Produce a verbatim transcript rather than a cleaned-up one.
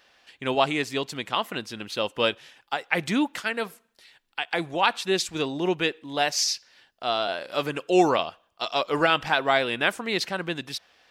you know, why he has the ultimate confidence in himself. But I, I do kind of, I, I watch this with a little bit less uh, of an aura uh, around Pat Riley. And that for me has kind of been the dis-